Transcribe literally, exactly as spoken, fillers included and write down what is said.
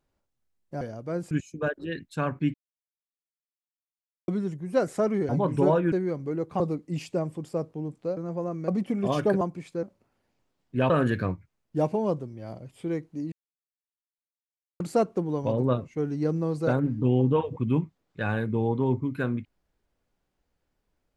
Ya ya ben Sürüşü bence çarpı iki. sevebilir, güzel sarıyor yani. Ama Güzel doğa yürü seviyorum. Böyle kaldık işten fırsat bulup da ne falan ben bir türlü Aa, çıkamam işte. yapmadan önce kamp. Yapamadım ya. Sürekli iş- fırsat da bulamadım. Valla Şöyle yanımıza ben doğuda okudum. Yani doğuda okurken bir